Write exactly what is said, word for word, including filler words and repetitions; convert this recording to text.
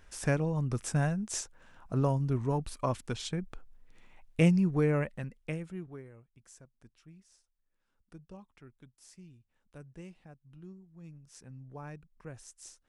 settle on the sands, along the ropes of the ship, anywhere and everywhere except the trees, the doctor could see that they had blue wings and wide breasts